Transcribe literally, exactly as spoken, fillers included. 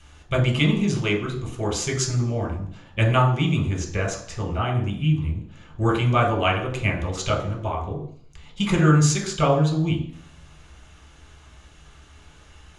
By beginning his labors before six in the morning, and not leaving his desk till nine in the evening, working by the light of a candle stuck in a bottle, he could earn six dollars a week.